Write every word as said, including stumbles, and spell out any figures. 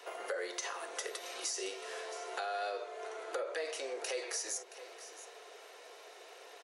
very talented, you see. Uh, but baking cakes is